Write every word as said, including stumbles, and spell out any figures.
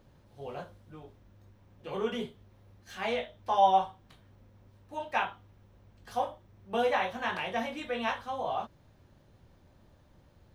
โหแล้วดูเดี๋ยวดูดิใครต่อพ่วงกับเขาเบอร์ใหญ่ขนาดไหนจะให้พี่ไปงัดเขาเหรอ